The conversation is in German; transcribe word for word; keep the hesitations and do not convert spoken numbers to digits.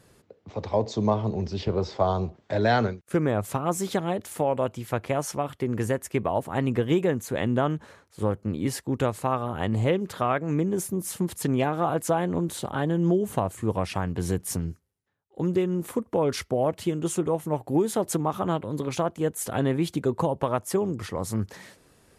vertraut zu machen und sicheres Fahren erlernen. Für mehr Fahrsicherheit fordert die Verkehrswacht den Gesetzgeber auf, einige Regeln zu ändern. Sollten E-Scooter-Fahrer einen Helm tragen, mindestens fünfzehn Jahre alt sein und einen Mofa-Führerschein besitzen. Um den Footballsport hier in Düsseldorf noch größer zu machen, hat unsere Stadt jetzt eine wichtige Kooperation beschlossen.